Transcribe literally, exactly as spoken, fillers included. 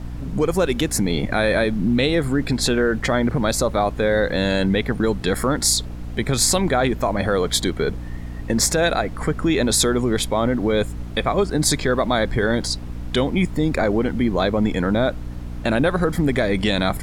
would have let it get to me. I, I may have reconsidered trying to put myself out there and make a real difference because some guy who thought my hair looked stupid. Instead, I quickly and assertively responded with, if I was insecure about my appearance, don't you think I wouldn't be live on the internet? And I never heard from the guy again after